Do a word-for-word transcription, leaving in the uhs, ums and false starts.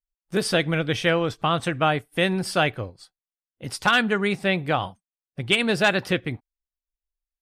This segment of the show is sponsored by Finn Cycles. It's time to rethink golf. The game is at a tipping point.